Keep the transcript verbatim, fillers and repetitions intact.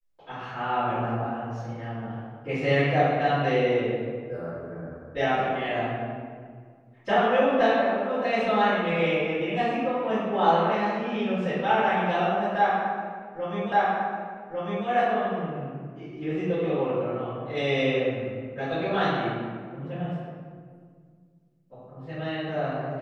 Ajá, ¿verdad? Pan se llama. Que ese era el capitán de, De la primera. de la primera. Chamo, a mí me gusta, a mí me gustan esos animes que, que tienen así como escuadrones así y los separan y cada uno está. Lo mismo, lo mismo era con. i- Iba a decir Tokyo Ghoul, pero no. Eh, la Tokyo Manji. ¿Cómo se llama esa? ¿Cómo, cómo se llama esta?